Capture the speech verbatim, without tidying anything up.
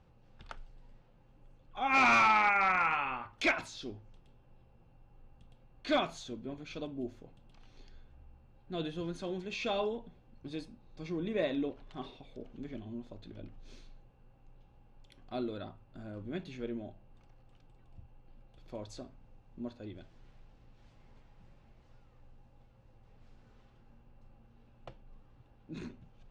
Ah! Cazzo! Cazzo, abbiamo flashato a buffo. No, di solito pensavo non flashavo, se facevo il livello. Ah, oh, oh, invece no, non ho fatto il livello. Allora, eh, ovviamente ci faremo per forza Morta Riven.